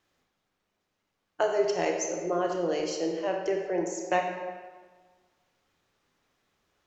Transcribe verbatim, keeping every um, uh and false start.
Other types of modulation have different spec